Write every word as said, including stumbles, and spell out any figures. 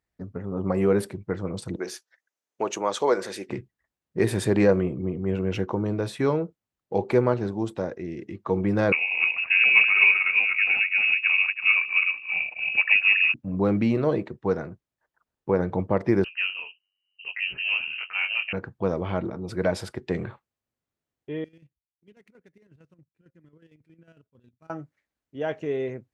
en personas mayores que en personas tal vez mucho más jóvenes. Así que esa sería mi, mi, mi, mi recomendación. ¿O qué más les gusta eh, y combinar? Un buen vino y que puedan, puedan compartir, para que pueda bajar la- las grasas que tenga. Eh, Mira, creo que tienes razón. Creo que me voy a inclinar por el pan, ya que